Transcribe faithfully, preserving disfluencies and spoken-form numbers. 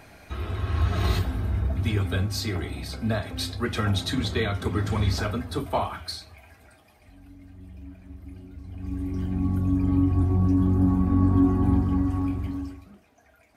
The event series, Next, returns Tuesday, October twenty-seventh to Fox.